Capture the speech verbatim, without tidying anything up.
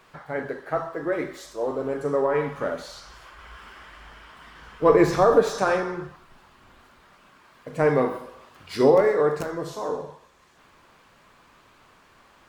Time to cut the grapes, throw them into the wine press. Well, is harvest time a time of joy or a time of sorrow?